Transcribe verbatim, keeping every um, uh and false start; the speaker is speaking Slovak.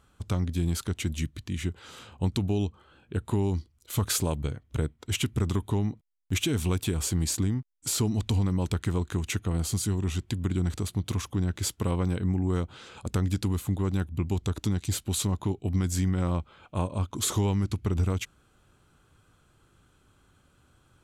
tam, kde je dneska ChatGPT, že on to bol ako fakt slabé. Pred, ešte pred rokom, ešte aj v lete, ja si myslím, som od toho nemal také veľké očakávania. Ja som si hovoril, že ty brďo, nech to aspoň trošku nejaké správania emuluje a tam, kde to bude fungovať nejak blbo, tak to nejakým spôsobom ako obmedzíme a, a, a schováme to pred hráč.